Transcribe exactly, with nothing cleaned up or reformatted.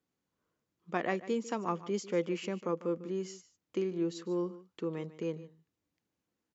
But I think some of these traditions probably still useful to maintain.